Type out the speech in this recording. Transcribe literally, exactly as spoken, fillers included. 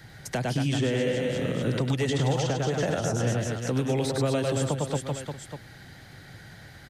taký, že to bude ešte horšie ako je teraz. To by bolo skvelé. Stop, stop, stop, stop, stop.